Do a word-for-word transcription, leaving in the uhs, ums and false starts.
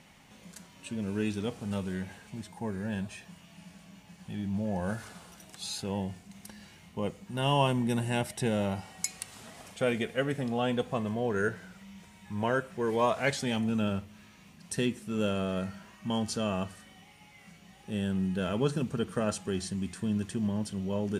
So we're going to raise it up another at least quarter inch, maybe more. So, but now I'm going to have to try to get everything lined up on the motor. Mark where, well, actually I'm going to take the mounts off, and uh, I was going to put a cross brace in between the two mounts and weld it